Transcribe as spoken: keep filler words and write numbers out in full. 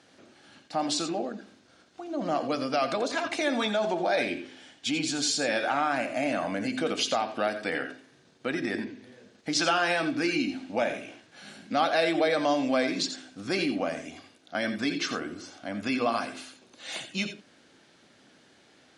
Thomas said, Lord, we know not whither thou goest. How can we know the way? Jesus said, I am. And he could have stopped right there, but he didn't. He said, I am the way. Not a way among ways, the way. I am the truth. I am the life. You